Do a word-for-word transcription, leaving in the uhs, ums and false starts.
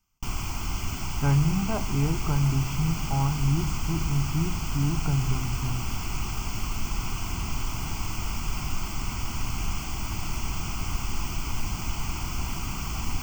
Turning the air conditioning on leads to increased fuel consumption.